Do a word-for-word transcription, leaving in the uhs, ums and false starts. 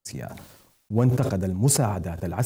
وانتقد المساعدات العسكرية